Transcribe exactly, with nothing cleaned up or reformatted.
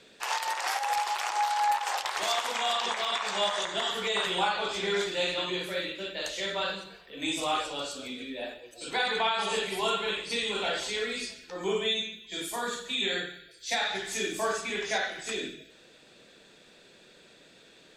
Welcome, welcome, welcome, welcome. Don't forget, if you like what you hear today, don't be afraid to click that share button. It means a lot to us when you do that. So grab your Bibles if you would. We're going to continue with our series. We're moving to First Peter chapter two. First Peter chapter two.